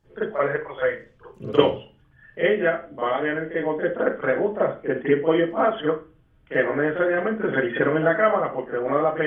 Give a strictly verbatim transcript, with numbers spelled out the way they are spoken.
Entonces, ¿cuál es el procedimiento? Dos, ella va a tener que contestar preguntas de tiempo y espacio que no necesariamente se le hicieron en la Cámara, porque una de las